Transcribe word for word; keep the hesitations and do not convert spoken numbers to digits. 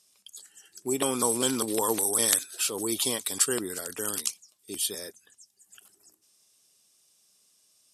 We don't know when the war will end, so we can't contribute our journey, he said.